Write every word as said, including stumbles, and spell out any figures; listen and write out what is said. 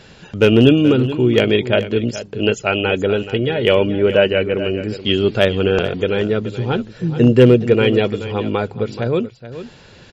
በምንም መልኩ የአሜሪካ ድምጽ ነጻና ገለልተኛ ያውም የወዳጅ ሀገር መንግስት ይዞታ የሆነ መገናኛ ብዙሃን እንደ መገናኛ ብዙሃን ማክበር ሳይሆን